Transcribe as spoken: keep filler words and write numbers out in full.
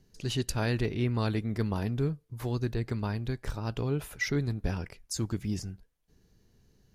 Der östliche Teil der ehemaligen Gemeinde wurde der Gemeinde Gradolf-Schönenberg zugewiesen.